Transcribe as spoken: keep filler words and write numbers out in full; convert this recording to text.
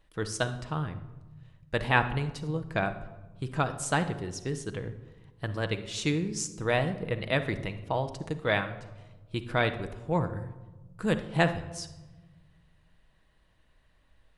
for some time, but happening to look up, he caught sight of his visitor, and letting shoes, thread, and everything fall to the ground, he cried with horror, "Good heavens!